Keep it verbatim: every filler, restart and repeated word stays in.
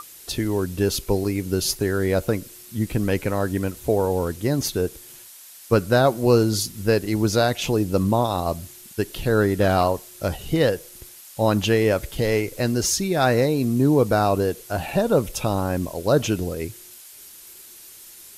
to or disbelieve this theory. I think you can make an argument for or against it, but that was that it was actually the mob that carried out a hit on J F K, and the C I A knew about it ahead of time, allegedly.